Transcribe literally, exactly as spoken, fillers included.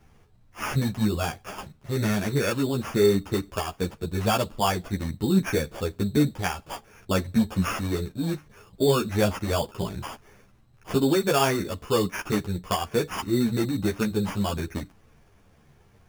to the elect. Hey man, I hear everyone say take profits, but does that apply to the blue chips, like the big caps, like B T C and E T H, or just the altcoins? So the way that I approach taking profits is maybe different than some other people.